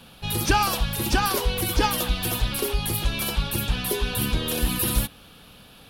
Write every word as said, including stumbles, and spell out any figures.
Jump, jump, jump.